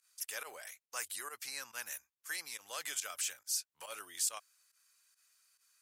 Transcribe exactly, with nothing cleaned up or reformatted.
Getaway, like European linen, premium luggage options, buttery soft.